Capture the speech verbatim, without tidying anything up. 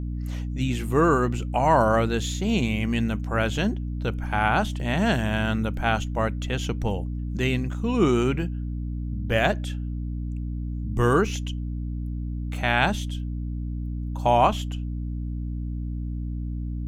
These verbs are the same in the present, the past, and the past participle. They include bet, burst, cast, cost,